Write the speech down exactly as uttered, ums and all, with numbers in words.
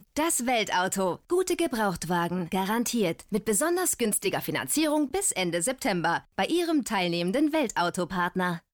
Das Weltauto. Gute Gebrauchtwagen. Garantiert. Mit besonders günstiger Finanzierung bis Ende September. Bei Ihrem teilnehmenden Weltautopartner.